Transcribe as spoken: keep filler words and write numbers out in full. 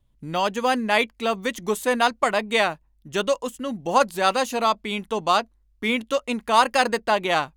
ਨੌਜਵਾਨ night club ਵਿੱਚ ਗੁੱਸੇ ਨਾਲ ਭੜਕ ਗਿਆ ਜਦੋਂ ਉਸ ਨੂੰ ਬਹੁਤ ਜ਼ਿਆਦਾ ਸ਼ਰਾਬ ਪੀਣ ਤੋਂ ਬਾਅਦ ਪੀਣ ਤੋਂ ਇਨਕਾਰ ਕਰ ਦਿੱਤਾ ਗਿਆ।